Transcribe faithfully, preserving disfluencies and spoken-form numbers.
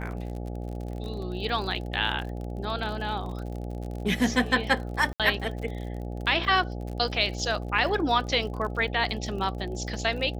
around. Ooh, you don't like that. No, no, no. See, like, I have... Okay, so I would want to incorporate that into muffins, because I make